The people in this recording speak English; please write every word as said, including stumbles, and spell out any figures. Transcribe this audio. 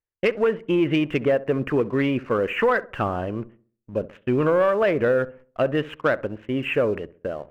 It was easy to get them to agree for a short time, but sooner or later a discrepancy showed itself.